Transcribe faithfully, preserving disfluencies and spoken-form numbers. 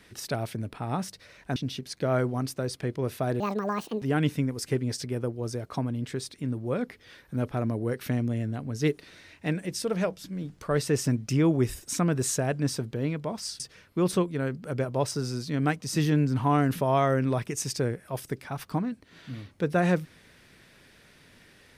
staff in the past. And relationships go once those people have faded out of my life. And the only thing that was keeping us together was our common interest in the work, and they're part of my work family, and that was it. And it sort of helps me process and deal with some of the sadness of being a boss. We all talk, you know, about bosses as, you know, make decisions and hire and fire, and like it's just a off the cuff comment. Mm. But they have